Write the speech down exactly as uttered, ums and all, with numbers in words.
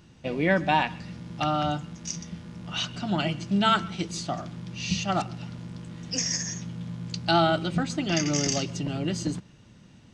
Okay, we are back. Uh, oh, come on, I did not hit start. Shut up. uh, the first thing I really like to notice is